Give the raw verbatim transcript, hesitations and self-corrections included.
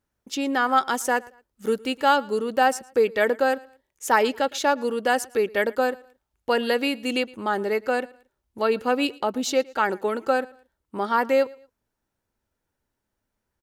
जीं नांवां आसात वृतिका गुरुदास पेटडकर, साईकक्षा गुरुदास पेटडकर, पल्लवी दिलीप मांद्रेकर, वैभवी अभिशेक काणकोणकर, महादेव